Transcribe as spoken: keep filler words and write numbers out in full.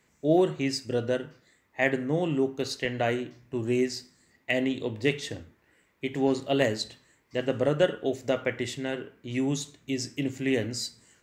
or his brother had no locus standi to raise any objection. It was alleged that the brother of the petitioner used his influence